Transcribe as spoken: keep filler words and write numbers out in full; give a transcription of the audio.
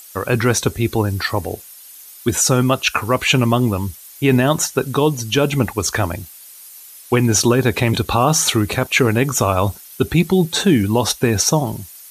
are addressed to people in trouble. With so much corruption among them, he announced that God's judgment was coming. When this later came to pass through capture and exile, the people too lost their song.